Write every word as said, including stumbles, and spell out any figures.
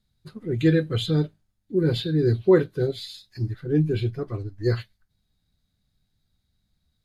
Requiere pasar una serie de puertas en diferentes etapas del viaje.